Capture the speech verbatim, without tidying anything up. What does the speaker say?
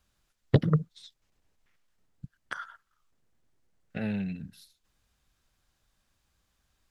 อืม